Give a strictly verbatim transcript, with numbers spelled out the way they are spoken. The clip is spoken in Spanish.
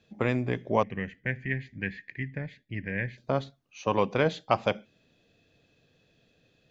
Comprende cuatro especies descritas y de estas, solo tres aceptadas.